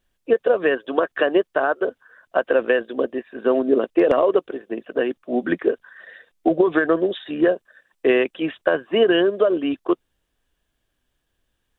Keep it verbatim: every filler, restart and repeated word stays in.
E através de uma canetada, através de uma decisão unilateral da Presidência da República, o governo anuncia é, que está zerando a alíquota